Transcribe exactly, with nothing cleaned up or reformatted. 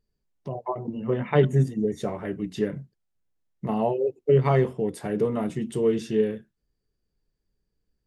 包括你会害自己的小孩不见，然后会害火柴都拿去做一些